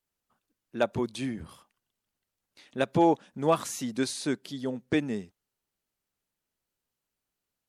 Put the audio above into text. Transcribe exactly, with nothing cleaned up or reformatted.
la peau dure, la peau noircie de ceux qui y ont peiné.